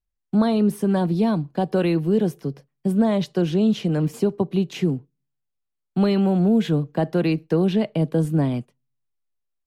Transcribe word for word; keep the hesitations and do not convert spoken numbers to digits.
Моим сыновьям, которые вырастут, зная, что женщинам все по плечу. Моему мужу, который тоже это знает.